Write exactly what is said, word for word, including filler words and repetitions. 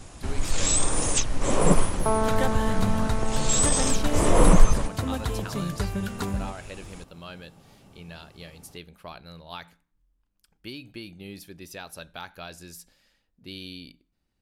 that are ahead of him at the moment in uh, you know in Stephen Crichton and the like. Big big news with this outside back, guys, is the